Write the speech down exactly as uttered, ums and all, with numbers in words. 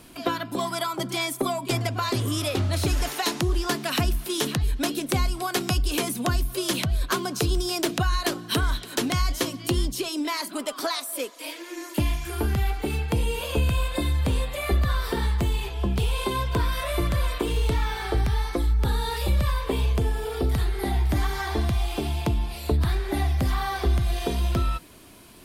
About to blow it on the dance floor, get the body heated. Now shake the fat booty like a hyphy. Make your daddy wanna make it his wifey. I'm a genie in the bottle, huh? Magic D J Mask with the classic.